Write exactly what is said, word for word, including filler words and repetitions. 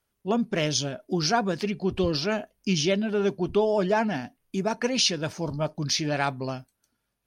L'empresa usava tricotosa i gènere de cotó o llana i va créixer de forma considerable.